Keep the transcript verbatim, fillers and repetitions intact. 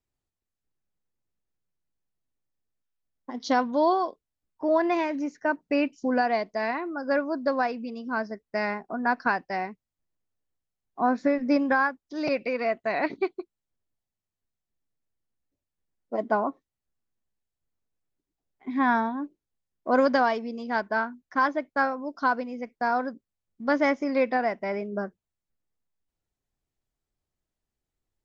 अच्छा, वो कौन है जिसका पेट फूला रहता है मगर वो दवाई भी नहीं खा सकता है और ना खाता है, और फिर दिन रात लेटे रहता है? बताओ। हाँ, और वो दवाई भी नहीं खाता, खा सकता वो खा भी नहीं सकता, और बस ऐसे ही लेटा रहता है दिन भर।